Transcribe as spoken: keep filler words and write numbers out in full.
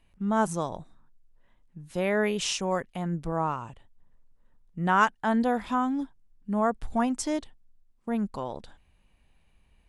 Muzzle, very short and broad, not underhung nor pointed, wrinkled.